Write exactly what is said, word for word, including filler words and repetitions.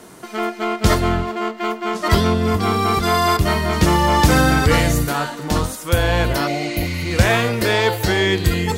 Questa atmosfera mi rende felice.